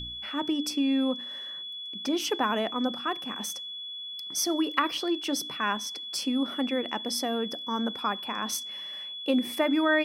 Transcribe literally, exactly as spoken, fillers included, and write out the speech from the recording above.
happy to dish about it on the podcast. So we actually just passed two hundred episodes on the podcast. In February,